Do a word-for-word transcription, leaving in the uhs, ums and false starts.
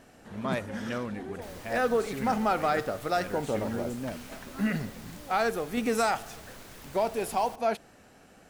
Ja gut, ich mach mal weiter. Vielleicht kommt da noch was. Also, wie gesagt, Gott ist Hauptwahrscheinlichkeit.